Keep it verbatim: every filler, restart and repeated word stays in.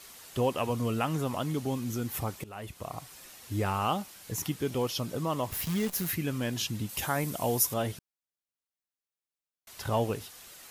dort aber nur langsam angebunden sind, vergleichbar. Ja, es gibt in Deutschland immer noch viel zu viele Menschen, die kein ausreichend traurig.